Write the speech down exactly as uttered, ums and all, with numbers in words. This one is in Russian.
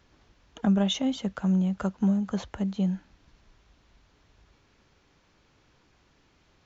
обращайся ко мне как мой господин